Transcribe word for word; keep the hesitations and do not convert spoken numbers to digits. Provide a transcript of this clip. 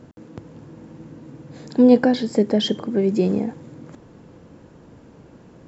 мне кажется это ошибка поведения